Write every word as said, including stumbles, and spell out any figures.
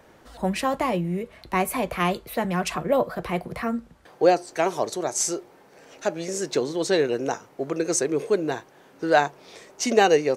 红烧带鱼、白菜苔、蒜苗炒肉和排骨汤。我要刚好的做他吃，他毕竟是九十多岁的人了，我不能跟随便混了，是不是啊？尽量的有